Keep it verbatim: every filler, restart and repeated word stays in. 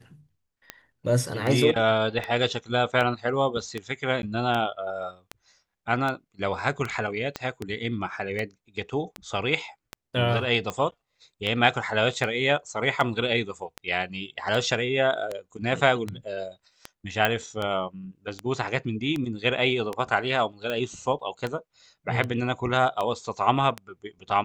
بس انا عايز دي اقول. آه، دي حاجة شكلها فعلا حلوة، بس الفكرة إن أنا آه، أنا لو هاكل حلويات هاكل يا إما حلويات جاتو صريح من غير اه. أي إضافات، يا إما هاكل حلويات شرقية صريحة من غير أي إضافات. يعني حلويات شرقية آه، كنافة وال- آه، مش عارف آه، بسبوسة، حاجات من دي من غير أي إضافات عليها أو من غير أي صوصات أو كذا. بحب مم. إن أنا أكلها أو أستطعمها ب- ب- بطعم